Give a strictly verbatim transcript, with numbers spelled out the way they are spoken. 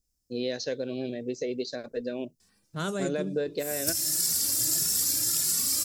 ये आशा करूंगा मैं भी सही दिशा पे जाऊं। हाँ भाई तुम। मतलब क्या है ना,